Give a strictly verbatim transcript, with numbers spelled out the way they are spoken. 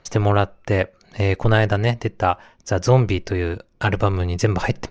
してもらって、えー、この間ね、出たザ・ゾンビというアルバムに全部入って